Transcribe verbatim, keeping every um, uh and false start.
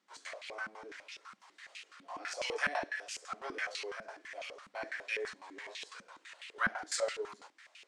That's all it had. That's, I really, that's what it had. Back in the days when I used to rap in circles.